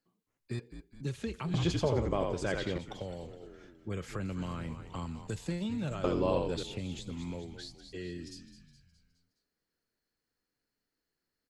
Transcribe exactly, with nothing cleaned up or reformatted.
it, it, the thing I was just talking about this actually on a call with a friend of mine. Um, the thing that I love that's changed the most is